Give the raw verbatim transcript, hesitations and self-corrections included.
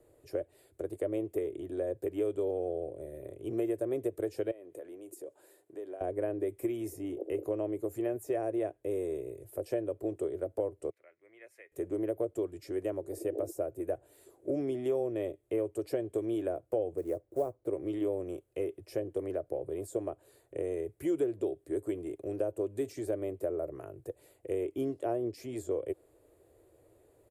cioè praticamente il periodo eh, immediatamente precedente all'inizio della grande crisi economico-finanziaria, e facendo appunto il rapporto tra il duemilasette e il duemilaquattordici vediamo che si è passati da un milione e ottocentomila poveri a quattro milioni e centomila poveri, insomma eh, più del doppio, e quindi un dato decisamente allarmante. Eh, in, ha inciso